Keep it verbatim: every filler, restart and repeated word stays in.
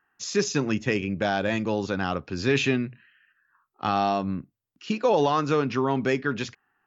consistently taking bad angles and out of position. Um, Kiko Alonso and Jerome Baker just